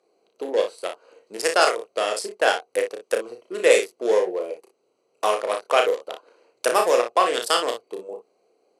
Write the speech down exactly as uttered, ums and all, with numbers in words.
tulossa, niin se tarkoittaa sitä, että tämmöiset yleispuolueet alkavat kadota. Tämä voi olla paljon sanottu, mutta